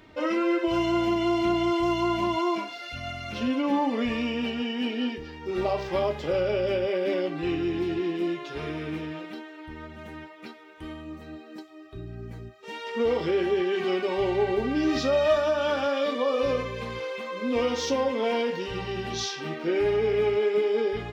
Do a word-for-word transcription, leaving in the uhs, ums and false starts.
Di lui la fraternité. Pleurer de nos misères ne saurait dissiper